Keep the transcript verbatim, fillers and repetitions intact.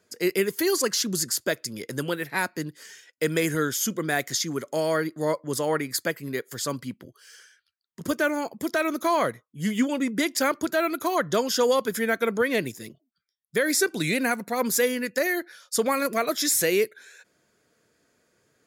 It, it feels like she was expecting it. And then when it happened, it made her super mad because she would already was already expecting it for some people. But put that on put that on the card. You you want to be big time? Put that on the card. Don't show up if you're not going to bring anything. Very simple. You didn't have a problem saying it there, so why not, why don't you say it